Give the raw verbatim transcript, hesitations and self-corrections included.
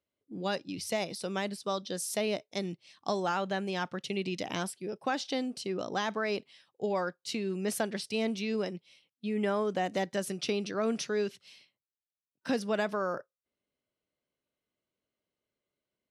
what you say. So might as well just say it and allow them the opportunity to ask you a question, to elaborate, or to misunderstand you. And you know that that doesn't change your own truth, because whatever